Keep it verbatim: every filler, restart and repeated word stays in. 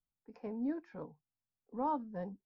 became neutral rather than